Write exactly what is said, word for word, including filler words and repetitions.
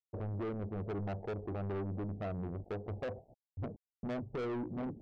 un giorno se ne saremmo accorti quando avevi dodici anni, perché non sei, non,